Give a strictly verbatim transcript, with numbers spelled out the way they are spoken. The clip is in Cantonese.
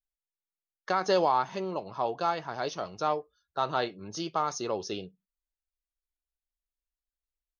家姐話興隆後街係喺長洲，但係唔知巴士路線。